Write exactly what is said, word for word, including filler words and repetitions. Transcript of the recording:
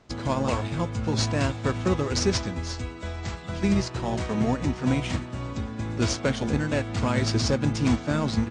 Call our helpful staff for further assistance. Please call for more information. The special internet price is seventeen thousand